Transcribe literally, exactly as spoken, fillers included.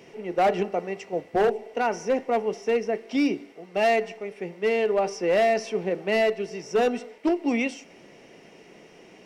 unidade juntamente com o povo, trazer para vocês aqui o médico, o enfermeiro, o A C S, o remédio, os exames, tudo isso